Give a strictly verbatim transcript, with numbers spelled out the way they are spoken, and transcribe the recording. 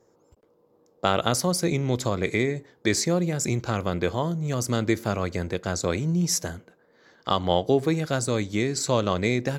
بر اساس این مطالعه، بسیاری از این پرونده‌ها نیازمند فرایند قضایی نیستند، اما قوه قضاییه سالانه در